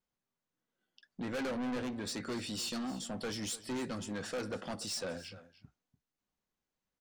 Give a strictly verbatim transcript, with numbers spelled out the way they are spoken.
Les valeurs numériques de ces coefficients sont ajustées dans une phase d'apprentissage.